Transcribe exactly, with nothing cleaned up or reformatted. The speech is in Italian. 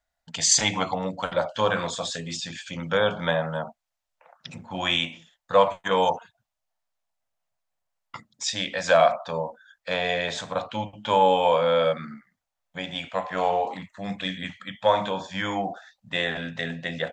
che segue comunque l'attore, non so se hai visto il film Birdman, in cui proprio sì, esatto, e soprattutto ehm, vedi proprio il punto, il, il point of view del- del- degli